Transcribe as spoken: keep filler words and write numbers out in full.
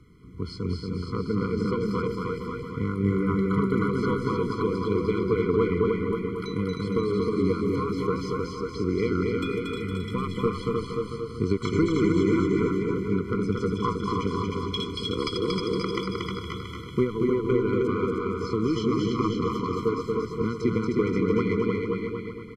والسوى الكربون sulfide and the carbon sulfide is going to evaporate away and expose the phosphorus to the air. And phosphorus is extremely reactive in the presence of oxygen. So we have a little bit of a solution to the phosphorus, and that's evaporating away.